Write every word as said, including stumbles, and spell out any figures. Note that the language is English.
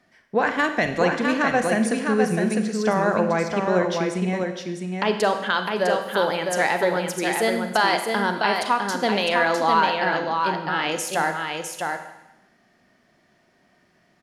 What happened? Like, what do we happened? have a like, sense of who is moving to Star or why people are choosing it? Are choosing it? I don't have the I don't full have answer, the everyone's full reason, everyone's but, reason, um, but I've talked um, to the mayor a lot, mayor a lot um, in my Star. In my Star